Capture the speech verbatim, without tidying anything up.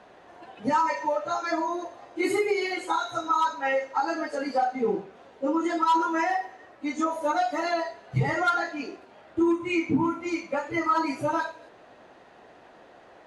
या मैं कोटा में हूँ, किसी भी सात संभाग में अलग में चली जाती हूँ, तो मुझे मालूम है कि जो सड़क है खेरवाड़ा की, टूटी फूटी गड्ढे वाली सड़क,